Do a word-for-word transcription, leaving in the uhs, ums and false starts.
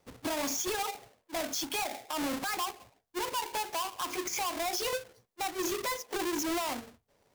relació del xiquet amb el pare no pertoca a fixar règim de visites provisional.